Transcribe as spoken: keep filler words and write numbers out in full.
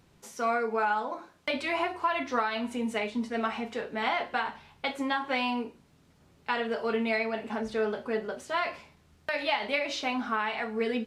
so well. They do have quite a drying sensation to them, I have to admit, but it's nothing out of the ordinary when it comes to a liquid lipstick. So yeah, there is Shanghai, a really